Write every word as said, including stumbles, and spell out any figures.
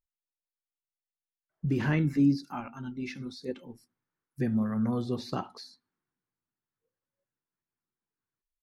Behind these are an additional set of Vemoronozzo sacs.